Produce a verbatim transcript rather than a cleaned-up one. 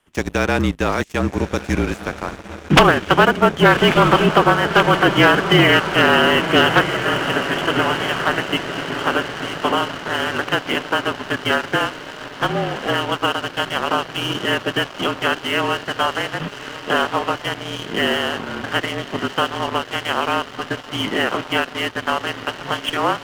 چەکدارانی داعشیان گروپە تیرۆریستەکان. بەڵێ سەبارەت بە دیاردەیەکم بڕیتەوە ئێستا بۆتە دیاردەیەک کە هەست لەگەشتە لەوانەیە حالەتێکی حالەتی بەڵام لە کاتی ئێستادا بووتە دیاردە هەموو وەزارەتەکانی عێراقی بەدەستی ئەو دیاردەیەوە تەناڵێنن هەوڵاتیانی هەرێمی کوردستان و هەوڵاتیانی عێراق بەدەستی ئەو دیاردەیە تەناڵێن بە هەمان شێوە